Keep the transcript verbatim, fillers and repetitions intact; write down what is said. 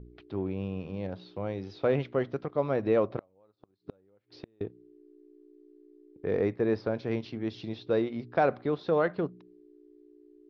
em, em ações. Isso aí a gente pode até trocar uma ideia outra hora sobre isso daí. Eu acho que você, é interessante a gente investir nisso daí. E, cara, porque o celular que eu